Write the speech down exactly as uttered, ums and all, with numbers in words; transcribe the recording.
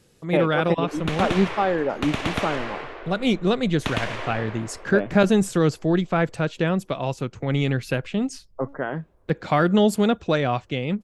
Want me okay, to rattle okay, off some you, more? You fire it up. You, you fire them off. Let me let me just rapid fire these. Kirk okay. Cousins throws forty-five touchdowns, but also twenty interceptions. Okay. The Cardinals win a playoff game.